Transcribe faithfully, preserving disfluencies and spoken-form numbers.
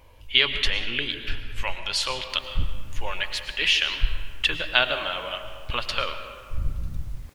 He obtained leave from the Sultan for an expedition to the Adamawa Plateau.